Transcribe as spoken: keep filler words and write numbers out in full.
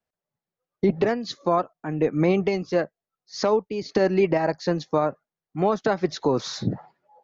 It runs for and maintains a southeasterly direction for most of its course.